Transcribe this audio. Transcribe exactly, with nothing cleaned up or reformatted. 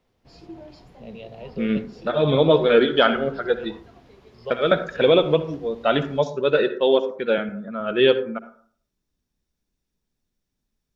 يعني انا عايز اقول لك امم لا، من هم صغيرين بيعلموهم الحاجات دي. خلي بالظبط. بالك خلي بالك برضه التعليم في مصر بدأ يتطور في كده، يعني انا ليا ابن